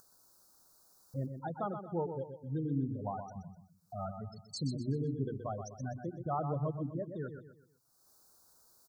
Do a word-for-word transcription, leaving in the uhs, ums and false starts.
And I found a quote that really means a lot to me. Uh, it's some really good advice, and I think God will help you get there.